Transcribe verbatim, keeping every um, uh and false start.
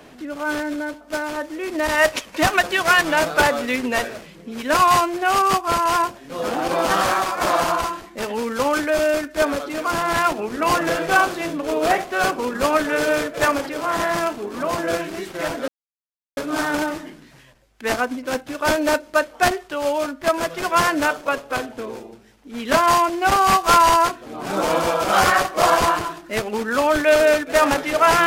Turin n'a pas de lunettes, Pierre Mathurin n'a pas de lunettes, il en aura. Et roulons-le, le Père Mathurin, roulons-le dans une brouette, roulons-le, le Père Mathurin, roulons-le jusqu'à demain. Père Mathurin n'a pas de paletot, le Père Mathurin n'a pas de paletot, il en aura. Et roulons-le, le Père Mathurin.